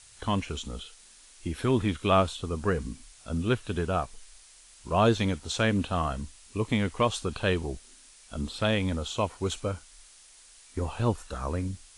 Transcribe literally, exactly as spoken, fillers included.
consciousness, he filled his glass to the brim and lifted it up, rising at the same time, looking across the table and saying in a soft whisper, "Your health, darling."